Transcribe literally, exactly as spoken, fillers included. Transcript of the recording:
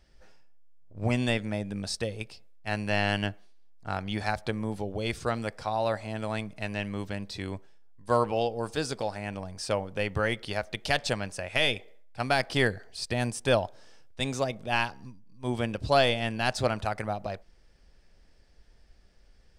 when they've made the mistake. And then um, you have to move away from the collar handling and then move into verbal or physical handling. So they break, you have to catch them and say, hey, come back here, stand still. Things like that move into play, and that's what I'm talking about by